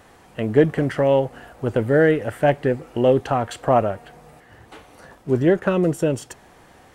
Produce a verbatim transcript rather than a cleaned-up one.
and good control with a very effective low-tox product. With your common sense